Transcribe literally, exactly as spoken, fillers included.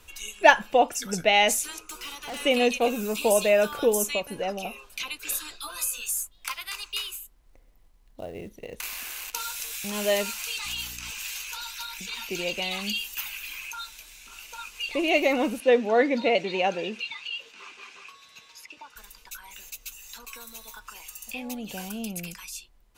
That fox is the best. I've seen those foxes before. They're the coolest foxes ever. What is this? Another video game. Video game ones are so boring compared to the others. So many games.